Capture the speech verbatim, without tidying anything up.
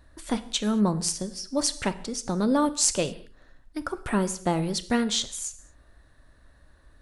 Manufacture of monsters was practiced on a large scale and comprised various branches.